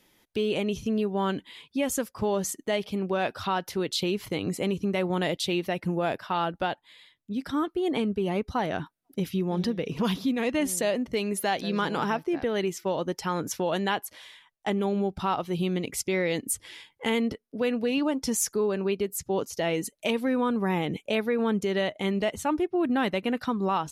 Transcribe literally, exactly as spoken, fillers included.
be anything you want. Yes, of course, they can work hard to achieve things. Anything they want to achieve, they can work hard, but you can't be an N B A player if you want mm. to be. Like, you know, there's mm. certain things that There's you might not have like the that. abilities for or the talents for, and that's a normal part of the human experience. And when we went to school and we did sports days, everyone ran, everyone did it. And that some people would know they're going to come last.